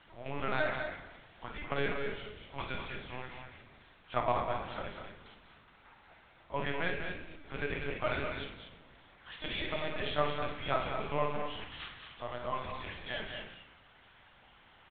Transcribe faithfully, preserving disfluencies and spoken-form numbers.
Una, uma das sessões já falavam de saúde. Obviamente, fazer aquilo para gostaria também de deixar-vos na piada de formas, também não